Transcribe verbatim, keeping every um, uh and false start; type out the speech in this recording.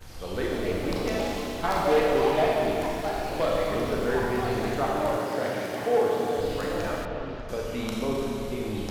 The Labor Day weekend, I'm glad to be back here. But it was a very busy tropical attraction, of course, right now. But the most